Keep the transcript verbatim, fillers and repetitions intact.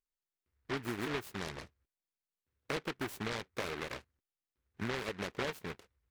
Удивилась мама. Это письмо от Тайлера. Мой одноклассник